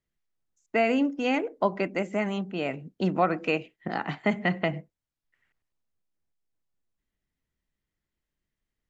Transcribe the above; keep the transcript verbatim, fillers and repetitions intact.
¿Ser infiel o que te sean infiel? ¿Y por qué?